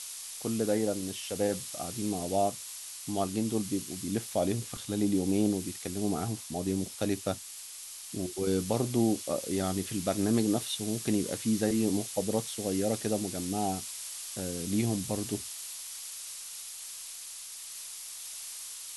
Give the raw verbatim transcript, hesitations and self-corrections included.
كل دايرة من الشباب قاعدين مع بعض، المعالجين دول بيبقوا بيلفوا عليهم في خلال اليومين وبيتكلموا معاهم في مواضيع مختلفة. وبرضو آه، يعني في البرنامج نفسه ممكن يبقى فيه زي محاضرات صغيرة كده مجمعة آه، ليهم برضو.